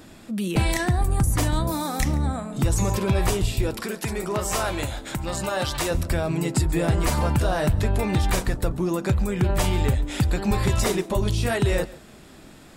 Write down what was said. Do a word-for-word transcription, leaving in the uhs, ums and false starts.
Бит. Я смотрю на вещи открытыми глазами, но знаешь, детка, мне тебя не хватает. Ты помнишь, как это было, как мы любили, как мы хотели, получали это.